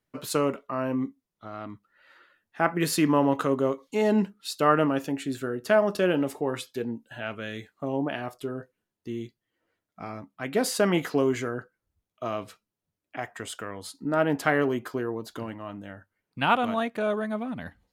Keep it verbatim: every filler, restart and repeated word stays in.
episode. I'm um, happy to see Momoko go in Stardom. I think she's very talented, and of course didn't have a home after the, uh, I guess, semi-closure of Actress Girls. Not entirely clear what's going on there. Not unlike uh, Ring of Honor.